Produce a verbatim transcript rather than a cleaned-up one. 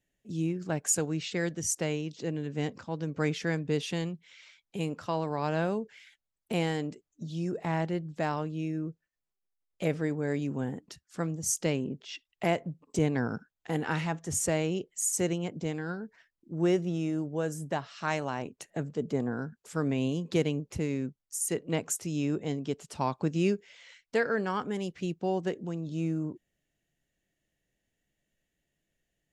you. Like, so we shared the stage in an event called Embrace Your Ambition in Colorado, and you added value everywhere you went, from the stage, at dinner. And I have to say, sitting at dinner with you was the highlight of the dinner for me, getting to sit next to you and get to talk with you. There are not many people that when you